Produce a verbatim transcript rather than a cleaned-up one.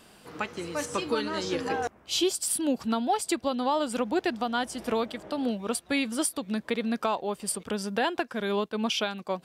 Спокійно їхати. Шість смуг на мості планували зробити дванадцять років тому, розповів заступник керівника Офісу президента Кирило Тимошенко.